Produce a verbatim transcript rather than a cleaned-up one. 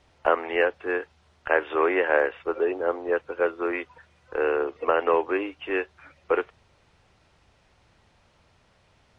امنیت غذایی هست و در این امنیت غذایی منابعی که برای